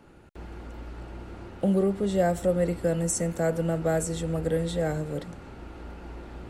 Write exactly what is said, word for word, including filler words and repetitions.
Um grupo de afro-americanos sentado na base de uma grande árvore.